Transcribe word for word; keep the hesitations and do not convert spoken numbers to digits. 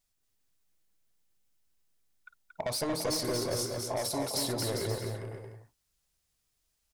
عاصمة أثيوبيا. عاصمة أثيوبيا إيه؟